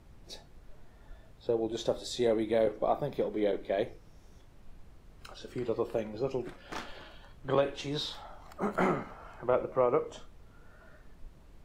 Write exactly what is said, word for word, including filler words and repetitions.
So we'll just have to see how we go, but I think it'll be okay. There's a few little things, little glitches about the product.